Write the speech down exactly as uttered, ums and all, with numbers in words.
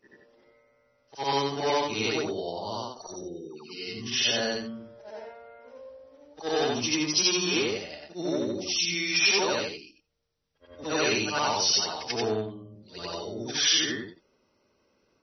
别我苦吟深，共君今夜不须睡，未到晓中有事。